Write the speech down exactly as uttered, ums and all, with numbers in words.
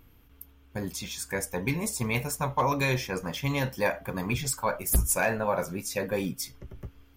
Политическая стабильность имеет основополагающее значение для экономического и социального развития Гаити.